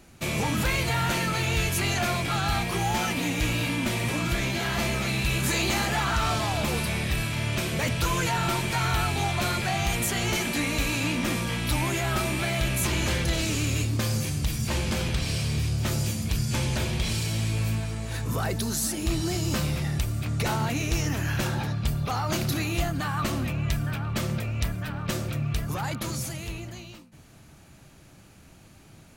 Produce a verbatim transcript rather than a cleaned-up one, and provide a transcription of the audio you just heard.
Vai tu zini, kā ir palikt vienam? Vai tu zini?